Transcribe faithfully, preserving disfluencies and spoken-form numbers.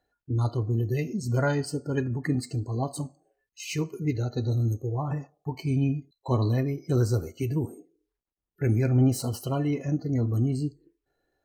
Натовпи людей збираються перед Букінгемським палацом, щоб віддати данину поваги покійній королеві Єлизаветі другій. Прем'єр-міністр Австралії Ентоні Альбанізі